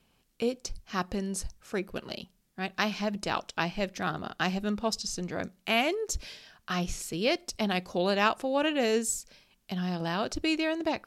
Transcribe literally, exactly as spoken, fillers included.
It happens frequently, right? I have doubt, I have drama, I have imposter syndrome, and I see it and I call it out for what it is and I allow it to be there in the background.